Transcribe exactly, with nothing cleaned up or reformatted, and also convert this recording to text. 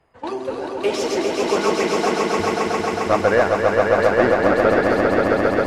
Ese es el chico no peludo. Buenas tardes.